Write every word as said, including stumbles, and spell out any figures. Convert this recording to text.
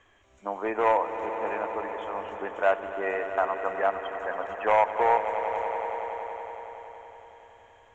Non vedo questi allenatori che sono subentrati che stanno cambiando il sistema di gioco.